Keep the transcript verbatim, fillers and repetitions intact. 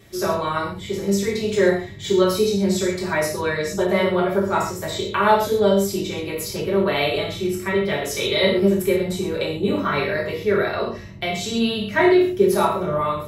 so long. She's a history teacher. She loves teaching history to high schoolers, but then one of her classes that she absolutely loves teaching gets taken away, and she's kind of devastated because it's given to a new hire, the hero, and she kind of gets off on the wrong